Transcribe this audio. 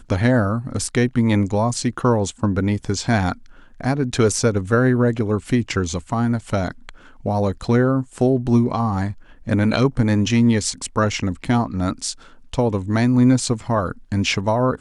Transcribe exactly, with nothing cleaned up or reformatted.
The hair, escaping in glossy curls from beneath his hat, added to a set of very regular features a fine effect, while a clear, full blue eye and an open, ingenuous expression of countenance told of manliness of heart and chivalric